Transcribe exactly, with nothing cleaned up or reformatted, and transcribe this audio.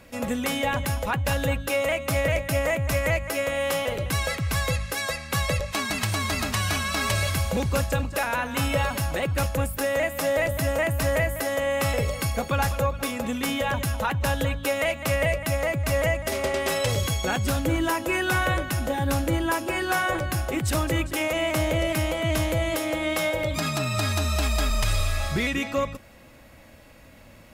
इंदलिया फटल के के के के के मुँह को चमका लिया मेकअप से से से से से कपड़ा को पिंध लिया फटल के के के के के लाजोनी लागेला डरोनी लागेला ई छोड़ी के बीड़ी को